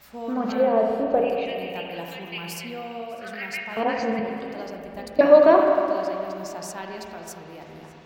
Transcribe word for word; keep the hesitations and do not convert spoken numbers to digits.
मुझे आज की परीक्षा també la formació és un espai de totes les entitats per totes les eines necessàries per al seu dia a dia.